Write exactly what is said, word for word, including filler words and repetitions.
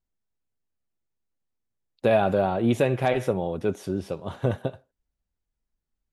对啊，对啊，医生开什么我就吃什么。